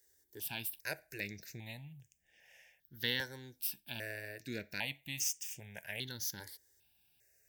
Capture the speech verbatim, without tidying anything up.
Das heißt Ablenkungen, während äh, du dabei bist von einer Sache.